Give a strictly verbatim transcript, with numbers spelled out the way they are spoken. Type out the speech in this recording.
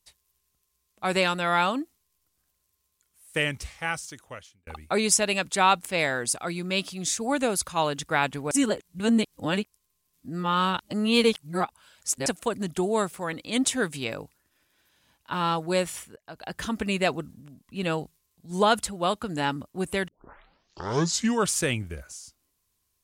Are they on their own? Fantastic question, Debbie. Are you setting up job fairs? Are you making sure those college graduates set a foot in the door for an interview uh, with a, a company that would, you know, love to welcome them with their... As you are saying this,